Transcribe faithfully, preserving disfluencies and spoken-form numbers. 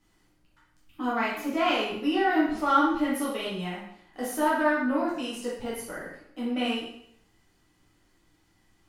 All right, today we are in Plum, Pennsylvania, a suburb northeast of Pittsburgh, and may